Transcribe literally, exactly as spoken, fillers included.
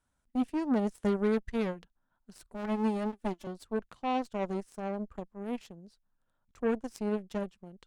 In a few minutes they reappeared, escorting the individuals who had caused all these solemn preparations toward the seat of judgment.